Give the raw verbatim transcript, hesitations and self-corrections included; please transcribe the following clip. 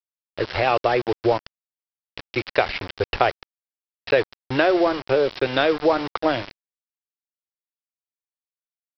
of how they would want discussions to take. So no one person, no one clan